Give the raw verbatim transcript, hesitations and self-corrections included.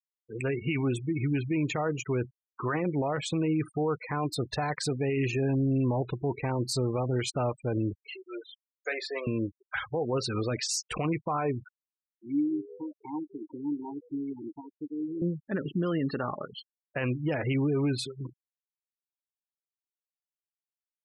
He was he was being charged with grand larceny, four counts of tax evasion, multiple counts of other stuff, and he was facing, what was it? It was like twenty-five counts of grand larceny and tax evasion, and it was millions of dollars. And yeah, he it was.